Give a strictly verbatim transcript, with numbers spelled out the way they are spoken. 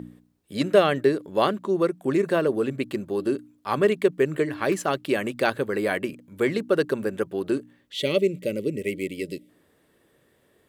இந்த ஆண்டு வான்கூவர் குளிர்கால ஒலிம்பிக்கின் போது அமெரிக்க பெண்கள் ஐஸ் ஹாக்கி அணிக்காக விளையாடி வெள்ளிப் பதக்கம் வென்றபோது ஷாவின் கனவு நிறைவேறியது.